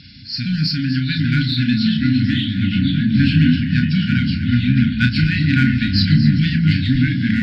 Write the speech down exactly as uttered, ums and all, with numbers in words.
Ça va s'améliorer, mais là, vous avez dit que le régime, il y a deux valeurs sur le régime, la durée et la levée. Ce que vous voyez, moi, j'ai toujours été